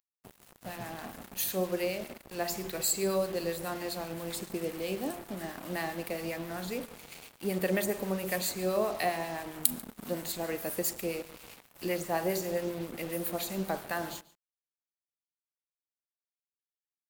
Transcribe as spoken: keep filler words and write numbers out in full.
eh, sobre la situació de les dones al municipi de Lleida, una, una mica de diagnosi, i en termes de comunicació, eh, doncs la veritat és que les dades eren, eren força impactants.